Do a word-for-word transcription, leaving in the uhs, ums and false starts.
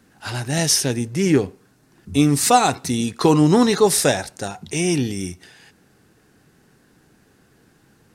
alla destra di Dio. Infatti, con un'unica offerta, egli